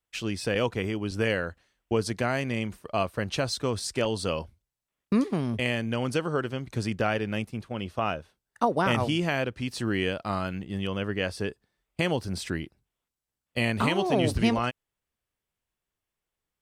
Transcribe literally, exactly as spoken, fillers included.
actually say, okay, it was there, was a guy named uh, Francesco Scelzo. Mm. And no one's ever heard of him because he died in nineteen twenty-five. Oh, wow. And he had a pizzeria on, and you'll never guess it, Hamilton Street. And Hamilton oh, used to be Ham- lying.